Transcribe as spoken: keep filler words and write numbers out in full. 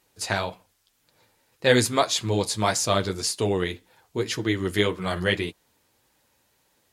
tell. There is much more to my side of the story, which will be revealed when I'm ready.